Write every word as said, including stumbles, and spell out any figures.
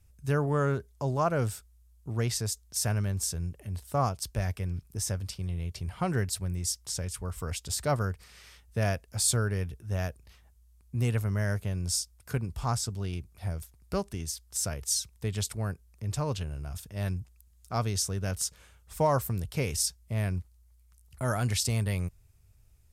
there were a lot of racist sentiments and, and thoughts back in the seventeen and eighteen hundreds when these sites were first discovered that asserted that Native Americans couldn't possibly have built these sites. They just weren't intelligent enough. And obviously that's far from the case. And our understanding